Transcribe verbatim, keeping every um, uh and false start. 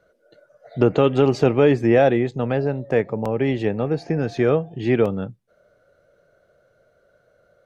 De tots els serveis diaris només en té com a origen o destinació Girona.